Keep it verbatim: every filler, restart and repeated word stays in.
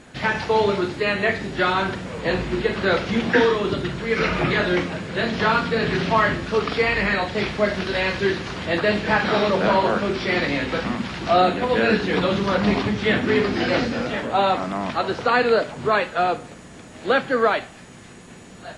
Pat Foley would stand next to John, and we get a few photos of the three of them together. Then John's going to depart, and Coach Shanahan will take questions and answers, and then Pat Foley will follow Coach Shanahan. But uh, a couple of minutes here. Those who want to take pictures, yeah, three of them together. Uh, on the side of the right, uh, left or right?